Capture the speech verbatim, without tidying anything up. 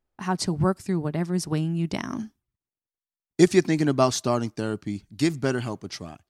how to work through whatever is weighing you down. If you're thinking about starting therapy, give BetterHelp a try.